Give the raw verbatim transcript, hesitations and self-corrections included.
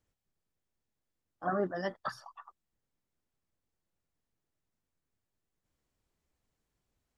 Ah oui, bah là,